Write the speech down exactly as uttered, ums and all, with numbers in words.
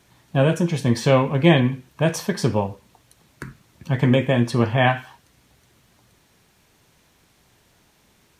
Now that's interesting. So again, that's fixable. I can make that into a half.